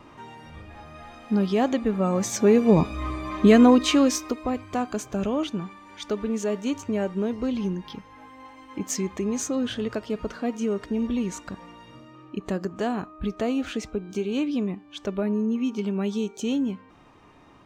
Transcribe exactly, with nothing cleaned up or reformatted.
Но я добивалась своего. Я научилась ступать так осторожно, чтобы не задеть ни одной былинки. И цветы не слышали, как я подходила к ним близко. И тогда, притаившись под деревьями, чтобы они не видели моей тени,